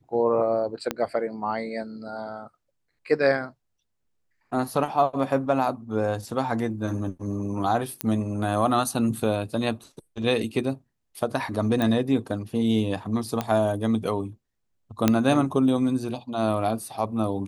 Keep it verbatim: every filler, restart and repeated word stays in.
كورة، بتشجع فريق معين آه، كده يعني. انا صراحة بحب العب سباحة جدا، من عارف من وانا مثلا في تانية ابتدائي كده. فتح جنبنا نادي وكان في حمام سباحة جامد قوي. كنا دايما مم. كل يوم ننزل احنا والعيال صحابنا